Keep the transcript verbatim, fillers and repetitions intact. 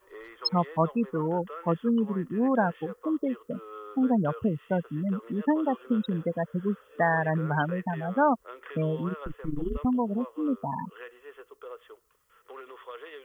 저 버기도 버둥이들이 우울하고 힘들 때 항상 옆에 있어주는 우산 같은 존재가 되고 싶다라는 마음을 담아서 네, 이 곡을 선곡을 했습니다.